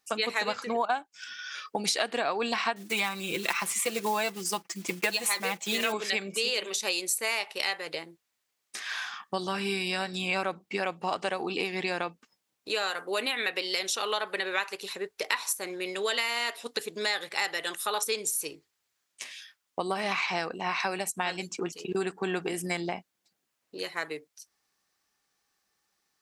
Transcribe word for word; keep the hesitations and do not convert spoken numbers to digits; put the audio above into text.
كنت مخنوقة ومش قادرة أقول لحد يعني الأحاسيس اللي جوايا بالضبط، أنتِ بجد سمعتيني وفهمتيني. كبير مش هينساكِ أبدًا. والله يعني يا رب، يا رب هاقدر أقول إيه غير يا رب. يا رب ونعمة بالله، إن شاء الله ربنا بيبعت لِك يا حبيبتي أحسن منه، ولا تحطي في دماغِك أبدًا، خلاص انسي. والله هاحاول، هاحاول أسمع اللي أنتِ قُلتيه لي كلّه بإذن الله. يا حبيبتي.